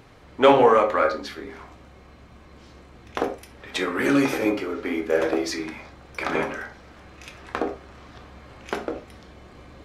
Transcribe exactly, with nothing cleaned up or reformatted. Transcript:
No more uprisings for you. Did you really think it would be that easy, Commander?